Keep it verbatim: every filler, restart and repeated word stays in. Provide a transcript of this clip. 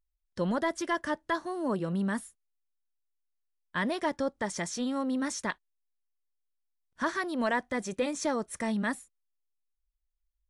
友達が買った本を読みます。姉が撮った写真を見ました。母にもらった自転車を使います。